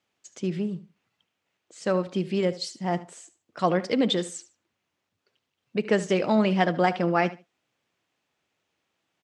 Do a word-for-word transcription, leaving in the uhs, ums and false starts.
T V. So T V that had colored images because they only had a black and white